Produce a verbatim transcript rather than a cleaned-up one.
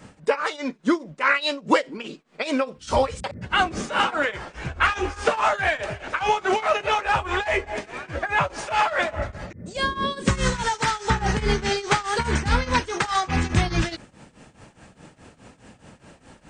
dying, you dying with me. Ain't no choice. I'm sorry. I'm sorry. I want the world to know that I was late, and I'm sorry. Yo, tell me what I want, what I really, really want. Don't tell me what you want, but you really, really